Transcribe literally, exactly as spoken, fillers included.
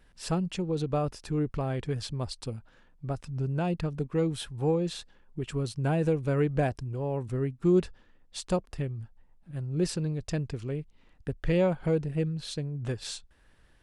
Sancho was about to reply to his master, but the Knight of the Grove's voice, which was neither very bad nor very good, stopped him, and listening attentively, the pair heard him sing this: